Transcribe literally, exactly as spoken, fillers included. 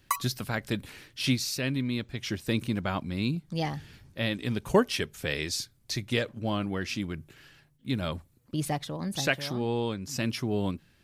Just the fact that she's sending me a picture thinking about me. Yeah. And in the courtship phase, to get one where she would, you know, be sexual and sensual. Sexual and sensual and